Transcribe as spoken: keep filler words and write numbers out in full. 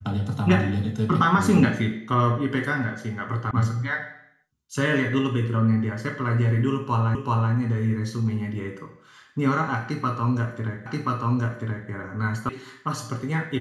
kali pertama nggak, dilihat itu pertama sih enggak sih kalau I P K enggak sih enggak pertama maksudnya saya lihat dulu backgroundnya dia, saya pelajari dulu pola polanya dari resumenya dia itu. Ini orang aktif atau enggak kira-kira, aktif atau enggak kira-kira. Nah, setelah, oh sepertinya